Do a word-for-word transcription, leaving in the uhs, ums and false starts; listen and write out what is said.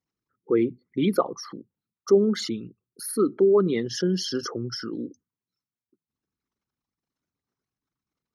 为狸藻属中型似多年生食虫植物。